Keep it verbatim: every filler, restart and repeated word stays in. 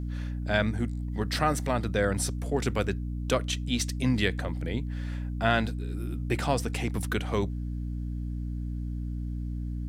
um, who were transplanted there and supported by the Dutch East India Company, and because the Cape of Good Hope